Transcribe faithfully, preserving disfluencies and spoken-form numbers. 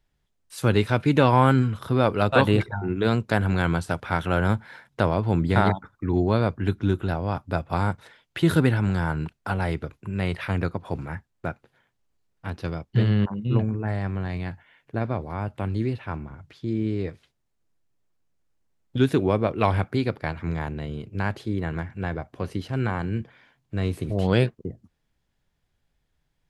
สวัสดีครับพี่ดอนคือแบบเราสวัสดีก็คุยกันครับเรื่องการทำงานมาสักพักแล้วเนาะแต่ว่าผมยังอยากครับรู้ว่าแบบลึกๆแล้วอะแบบว่าพี่เคยไปทำงานอะไรแบบในทางเดียวกับผมไหมแบบอาจจะแบบอืเป็นโรงมแรมอะไรเงี้ยแล้วแบบว่าตอนที่พี่ทำอะพี่รู้สึกว่าแบบเราแฮปปี้กับการทำงานในหน้าที่นั้นไหมในแบบโพซิชันนั้นในสิ่งโอ้ที่ย